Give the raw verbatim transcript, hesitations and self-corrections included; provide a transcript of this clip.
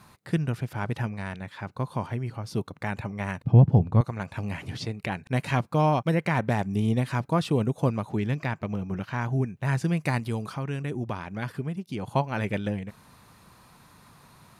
ขึ้นรถไฟฟ้าไปทำงานนะครับก็ขอให้มีความสุขกับการทำงานเพราะว่าผมก็กำลังทำงานอยู่เช่นกันนะครับก็บรรยากาศแบบนี้นะครับก็ชวนทุกคนมาคุยเรื่องการประเมินมูลค่าหุ้นนะซึ่งเป็นการโยงเข้าเรื่องได้อุบาทมากคือไม่ได้เกี่ยวข้องอะไรกันเลยนะ